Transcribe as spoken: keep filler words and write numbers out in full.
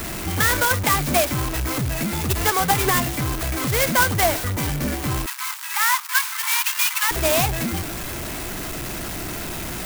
マンモンスターズです。一度戻ります。ツーストップで